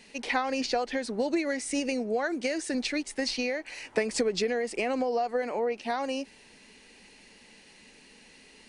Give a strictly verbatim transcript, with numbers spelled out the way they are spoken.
County shelters will be receiving warm gifts and treats this year thanks to a generous animal lover in Horry County.